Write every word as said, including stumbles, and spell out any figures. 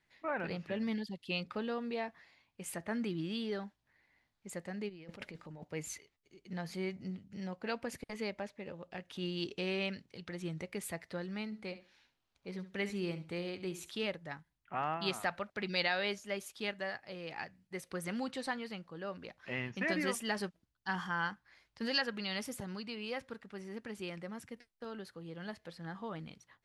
Bueno, Por eso ejemplo, al sí. menos aquí en Colombia está tan dividido, está tan dividido porque como pues, eh, no sé, n- no creo pues que sepas, pero aquí eh, el presidente que está actualmente es un presidente de izquierda y Ah, está por primera vez la izquierda eh, a- después de muchos años en Colombia. ¿en Entonces serio? las, op- ajá, entonces las opiniones están muy divididas porque pues ese presidente más que todo lo escogieron las personas jóvenes.